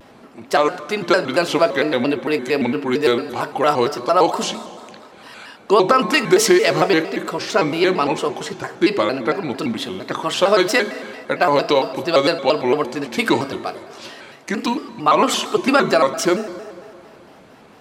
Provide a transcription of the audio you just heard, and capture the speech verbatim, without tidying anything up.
চার তিনটা বিধানসভা কেন্দ্রে মণিপুরীকে মণিপুরীদের ভাগ করা হয়েছে, তারাও খুশি। গণতান্ত্রিক দেশে এভাবে একটি খসড়া দিয়ে মানুষ অখুশি থাকতেই পারে না, এটা একটা নতুন বিষয়। একটা খসড়া হয়েছে, এটা হয়তো প্রতিবাদের পর পরবর্তীতে ঠিকও হতে পারে, কিন্তু মানুষ প্রতিবাদ জানাচ্ছেন